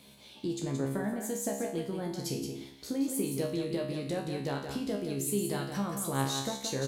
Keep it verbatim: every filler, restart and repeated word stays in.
Each member firm is a separate legal entity. Please see w w w dot p w c dot com slash structure